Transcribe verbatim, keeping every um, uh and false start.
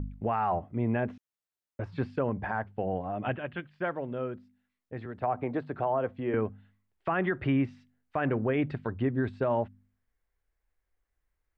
Wow. I mean, that's that's just so impactful. Um, I, I took several notes as you were talking, just to call out a few. Find your peace. Find a way to forgive yourself.